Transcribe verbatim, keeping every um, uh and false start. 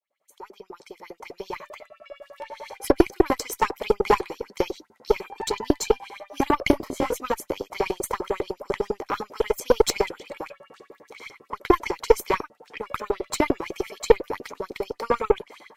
din motive întemeiate. Subiectul acesta prindea iudei, iar ucenicii erau entuziasmați de ideea instaurării în curând a împărăției cerurilor. Cu toate acestea, lucrul cel mai dificil pentru Mântuitorul